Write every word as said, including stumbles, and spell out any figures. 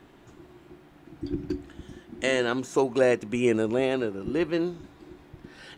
And I'm so glad to be in the land of the living.